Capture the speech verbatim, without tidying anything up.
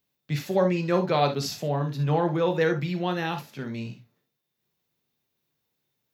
Before me no God was formed, nor will there be one after me.